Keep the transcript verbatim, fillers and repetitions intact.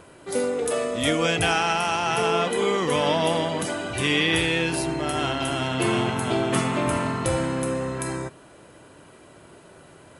You and I were on his mind.